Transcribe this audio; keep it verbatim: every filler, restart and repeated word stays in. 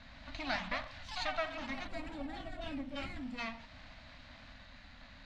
কি লাগবে সেটা একটু দেখে তুমি অনুযায়ী যে